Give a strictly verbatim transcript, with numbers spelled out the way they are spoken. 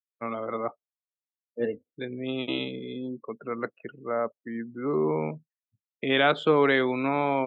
No, la verdad. Eh, Déjame encontrarlo aquí rápido. Era sobre unos